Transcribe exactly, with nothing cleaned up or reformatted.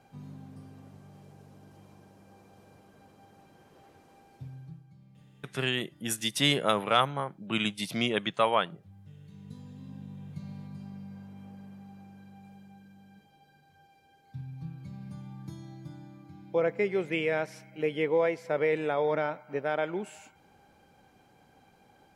Некоторые из детей Авраама были детьми обетования. Por aquellos días le llegó a Isabel la hora de dar a luz.